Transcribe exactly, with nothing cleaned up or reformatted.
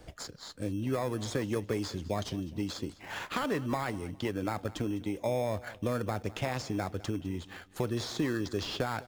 Texas, and you already said your base is Washington, D C How did Maya get an opportunity or learn about the casting opportunities for this series that shot